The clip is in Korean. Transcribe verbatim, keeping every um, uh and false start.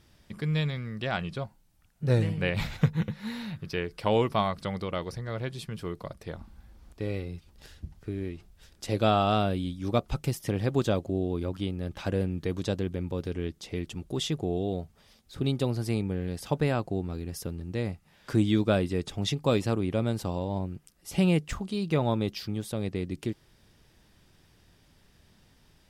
끝내는 게 아니죠? 네. 네. 이제 겨울 방학 정도라고 생각을 해주시면 좋을 것 같아요. 네. 그 제가 이 육아 팟캐스트를 해보자고 여기 있는 다른 뇌부자들 멤버들을 제일 좀 꼬시고 손인정 선생님을 섭외하고 막 이랬었는데 그 이유가 이제 정신과 의사로 일하면서 생애 초기 경험의 중요성에 대해 느낄